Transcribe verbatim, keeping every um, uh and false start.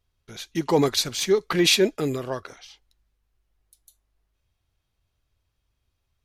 i com a excepció creixen en les roques.